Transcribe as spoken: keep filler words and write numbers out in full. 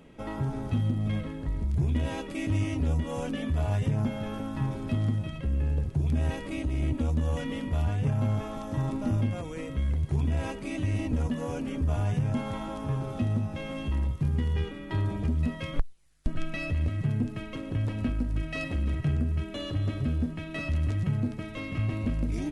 Kumbe akili ndogo ni mbaya, kumbe akili ndogo ni mbaya, baba we, kumbe akili ndogo ni mbaya.